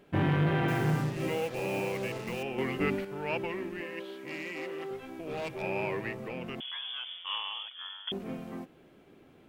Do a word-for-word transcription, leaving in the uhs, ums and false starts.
Nobody knows the trouble we see. What are we gonna do?